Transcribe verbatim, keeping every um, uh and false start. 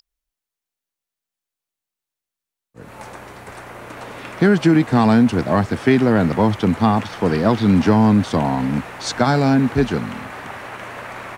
Here's Judy Collins with Arthur Fiedler and the Boston Pops for the Elton John song, Skyline Pigeon.